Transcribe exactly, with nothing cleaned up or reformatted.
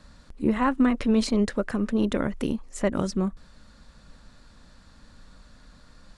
You have my permission to accompany Dorothy, said Ozma.